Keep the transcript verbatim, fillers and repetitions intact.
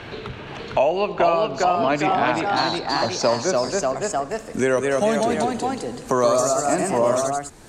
All of God's mighty acts are salvific. They are appointed for us and for our